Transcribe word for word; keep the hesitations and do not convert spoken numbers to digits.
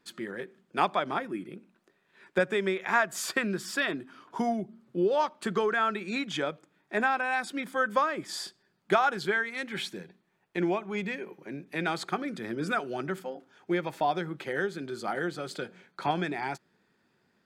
Spirit, not by my leading, that they may add sin to sin, who walk to go down to Egypt and not ask me for advice. God is very interested in what we do and, and us coming to him. Isn't that wonderful? We have a Father who cares and desires us to come and ask.